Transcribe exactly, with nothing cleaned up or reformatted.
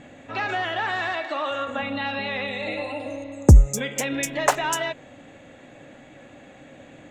मिठे मिठे प्यारे